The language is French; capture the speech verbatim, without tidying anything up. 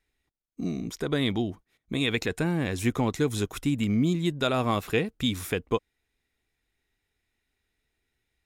Hum, c'était bien beau, mais avec le temps, à ce vieux compte-là vous a coûté des milliers de dollars en frais, puis vous ne faites pas